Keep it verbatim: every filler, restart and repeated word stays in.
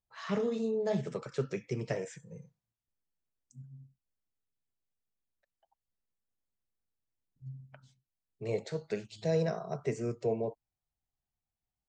ハロウィンナイトとかちょっと行ってみたいんですよね。ね、ちょっと行きたいなーってずっと思っ